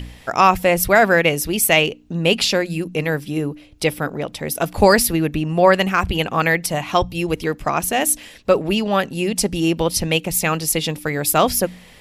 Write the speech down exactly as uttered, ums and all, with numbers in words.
or office, wherever it is, we say, make sure you interview different realtors. Of course, we would be more than happy and honored to help you with your process, but we want you to be able to make a sound decision for yourself. So